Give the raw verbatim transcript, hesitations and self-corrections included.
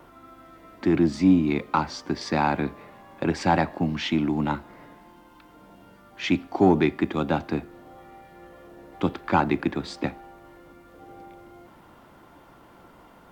Târzie astă seară răsare acum și luna, și Kobe câteodată tot cade câte o stea.